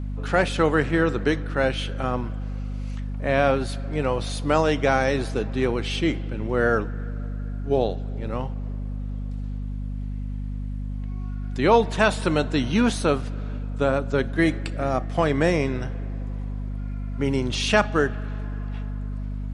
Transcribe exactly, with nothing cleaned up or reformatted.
Creche over here, the big creche, um, as, you know, smelly guys that deal with sheep and wear wool, you know. The Old Testament, the use of the, the Greek uh, poimen, meaning shepherd,